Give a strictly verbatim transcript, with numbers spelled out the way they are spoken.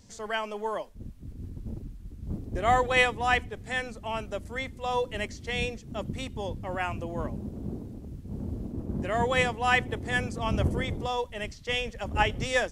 around the world. That our way of life depends on the free flow and exchange of people around the world. That our way of life depends on the free flow and exchange of ideas